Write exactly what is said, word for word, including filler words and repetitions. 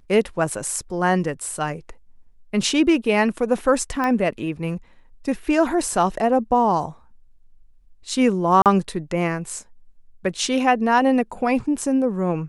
It was a splendid sight, and she began for the first time that evening to feel herself at a ball. She longed to dance, but she had not an acquaintance in the room,